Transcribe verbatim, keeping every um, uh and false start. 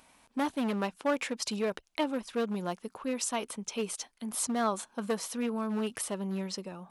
Nothing in my four trips to Europe ever thrilled me like the queer sights and tastes and smells of those three warm weeks seven years ago.